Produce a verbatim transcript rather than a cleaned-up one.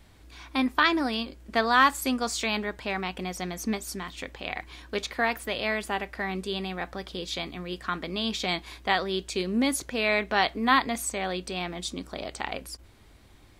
And finally, the last single-strand repair mechanism is mismatch repair, which corrects the errors that occur in D N A replication and recombination that lead to mispaired but not necessarily damaged nucleotides.